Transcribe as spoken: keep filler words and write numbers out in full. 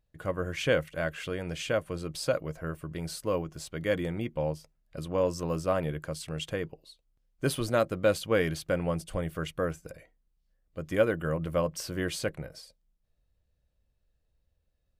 to cover her shift, actually, and the chef was upset with her for being slow with the spaghetti and meatballs, as well as the lasagna to customers' tables. This was not the best way to spend one's twenty-first birthday, but the other girl developed severe sickness.